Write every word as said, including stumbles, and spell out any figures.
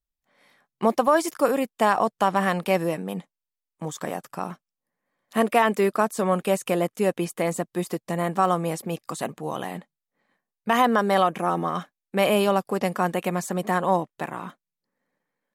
Mutta voisitko yrittää ottaa vähän kevyemmin, Muska jatkaa. Hän kääntyy katsomon keskelle työpisteensä pystyttäneen valomies Mikkosen puoleen. Vähemmän melodraamaa. Me ei olla kuitenkaan tekemässä mitään oopperaa.